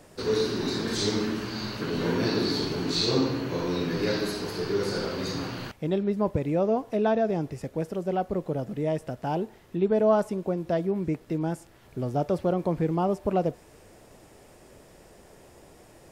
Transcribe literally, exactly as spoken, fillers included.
Después de inscripción, los documentos de su comisión o de inmediatos posteriores a la misma. En el mismo periodo, el área de antisecuestros de la Procuraduría Estatal liberó a cincuenta y una víctimas. Los datos fueron confirmados por la